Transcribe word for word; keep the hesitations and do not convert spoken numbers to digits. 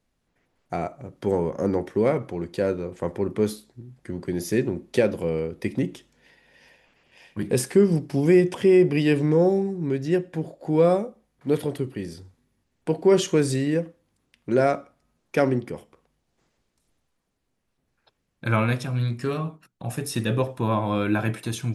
à, pour un emploi, pour le cadre, enfin pour le poste que vous connaissez, donc cadre euh, technique. Oui. Est-ce que vous pouvez très brièvement me dire pourquoi notre entreprise? Pourquoi choisir la Carmine Corp? Alors la Carmine Corp, en fait, c'est d'abord pour avoir euh, la réputation